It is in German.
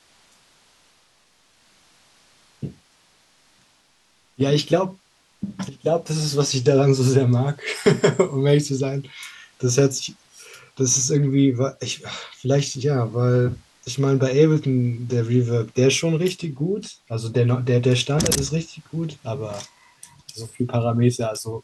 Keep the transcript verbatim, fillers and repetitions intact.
Ja, ich glaube, ich glaube, das ist, was ich daran so sehr mag, um ehrlich zu sein. Das hört sich, das ist irgendwie, wa- ich, vielleicht, ja, weil, ich meine, bei Ableton, der Reverb, der ist schon richtig gut. Also der, no- der, der Standard ist richtig gut, aber so viel Parameter, also